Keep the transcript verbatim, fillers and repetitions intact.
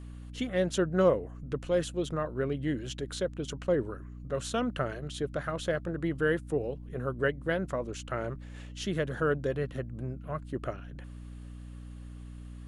She answered no, the place was not really used except as a playroom, though sometimes, if the house happened to be very full, in her great-grandfather's time, she had heard that it had been occupied.